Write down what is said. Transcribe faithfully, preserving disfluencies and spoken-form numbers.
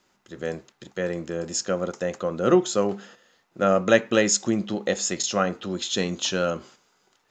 prevent, preparing the discover attack on the rook. So uh, black plays queen to f six, trying to exchange uh,